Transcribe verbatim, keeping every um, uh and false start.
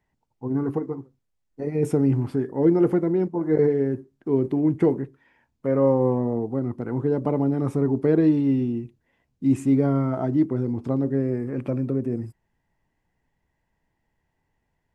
Hoy no le fue tan... Ese mismo, sí. Hoy no le fue tan bien porque eh, tuvo un choque, pero bueno, esperemos que ya para mañana se recupere y, y siga allí, pues demostrando que el talento que tiene.